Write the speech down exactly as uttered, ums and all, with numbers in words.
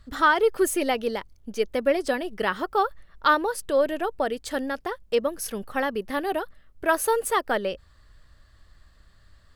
ଭାରି ଖୁସି ଲାଗିଲା, ଯେତେବେଳେ ଜଣେ ଗ୍ରାହକ ଆମ ଷ୍ଟୋର୍‌ର ପରିଚ୍ଛନ୍ନତା ଏବଂ ଶୃଙ୍ଖଳା ବିଧାନର ପ୍ରଶଂସା କଲେ।